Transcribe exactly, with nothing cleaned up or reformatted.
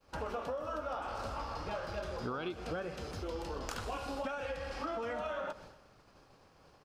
Push up further or not? You got it, you got to go. You ready? Ready. Go over. Watch the line. Got it. Clear.